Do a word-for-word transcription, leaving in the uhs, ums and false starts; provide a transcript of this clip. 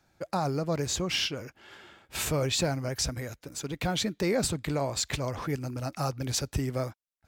Alla var resurser för kärnverksamheten. Så det kanske inte är så glasklar skillnad mellan administrativa